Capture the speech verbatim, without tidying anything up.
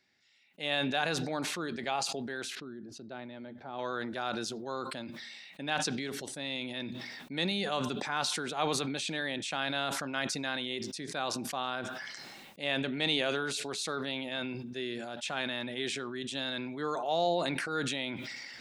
And that has borne fruit. The gospel bears fruit. It's a dynamic power, and God is at work, and, and that's a beautiful thing. And many of the pastors, I was a missionary in China from nineteen ninety-eight to two thousand five, and many others were serving in the uh, China and Asia region, and we were all encouraging